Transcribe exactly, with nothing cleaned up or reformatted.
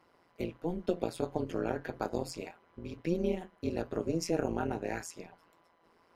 El Ponto pasó a controlar Capadocia, Bitinia y la provincia romana de Asia.